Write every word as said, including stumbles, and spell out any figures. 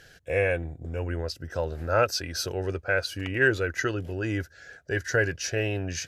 And nobody wants to be called a Nazi. So over the past few years, I truly believe they've tried to change